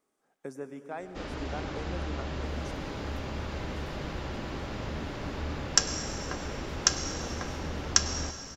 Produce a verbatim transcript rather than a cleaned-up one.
Es dedicà a investigar temes de naturalista.